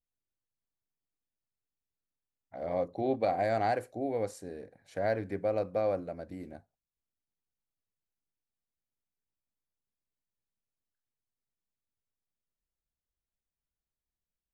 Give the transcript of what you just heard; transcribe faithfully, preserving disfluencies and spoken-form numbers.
آه، كوبا، ايوه انا عارف كوبا، بس مش عارف دي بلد بقى ولا مدينة.